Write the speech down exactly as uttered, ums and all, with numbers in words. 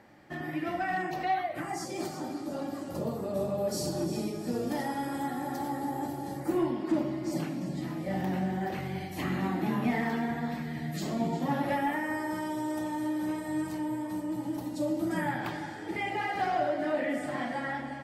위로가 다시 한번 보고 싶구나. 쿵쿵 상자야 사랑야 좋아가 좋구나. 내가 더 널 사랑